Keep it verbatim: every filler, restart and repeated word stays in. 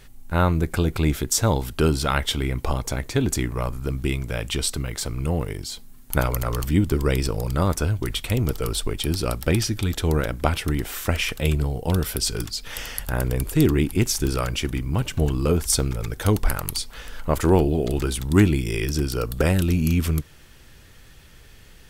And the click leaf itself does actually impart tactility rather than being there just to make some noise. Now, when I reviewed the Razer Ornata, which came with those switches, I basically tore out a battery of fresh anal orifices, and in theory, its design should be much more loathsome than the Copam's. After all, all this really is is a barely even